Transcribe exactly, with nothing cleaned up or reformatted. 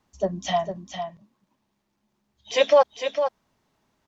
than ten. Two plus two plus